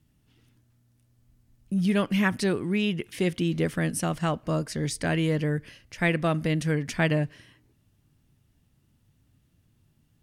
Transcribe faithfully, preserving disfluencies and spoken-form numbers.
you don't have to read fifty different self-help books or study it or try to bump into it or try to